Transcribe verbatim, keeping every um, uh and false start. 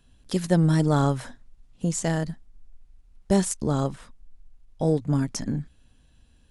"Give them my love," he said. "Best love, old Martin."